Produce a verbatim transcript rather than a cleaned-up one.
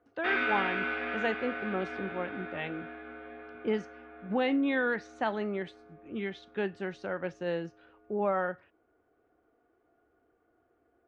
Third one is, I think, the most important thing is when you're selling your your goods or services, or